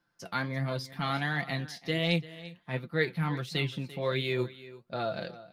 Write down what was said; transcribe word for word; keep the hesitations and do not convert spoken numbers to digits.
I'm your host, Connor, and today I have a great conversation for you. Uh,